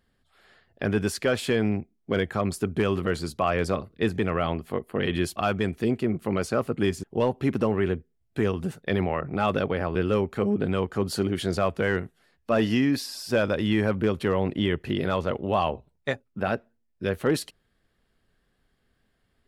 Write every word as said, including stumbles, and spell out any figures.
And the discussion when it comes to build versus buy is it's been around for, for ages. I've been thinking for myself at least, well, people don't really build anymore now that we have the low code and no code solutions out there. But you said that you have built your own E R P, and I was like, wow, yeah. that the first